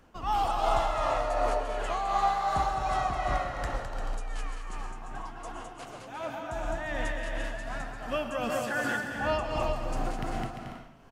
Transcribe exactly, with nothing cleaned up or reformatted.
Little bro's turning.